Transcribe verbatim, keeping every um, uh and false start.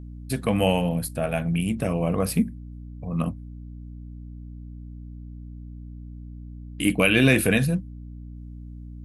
sé cómo estalagmita o algo así, ¿o no? ¿Y cuál es la diferencia?